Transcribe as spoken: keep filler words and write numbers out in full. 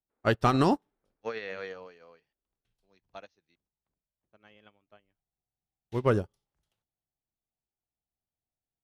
Ahí están, ¿no? Oye, oye, oye, oye. ¿Cómo dispara ese tío? Están ahí en la montaña. Voy para allá.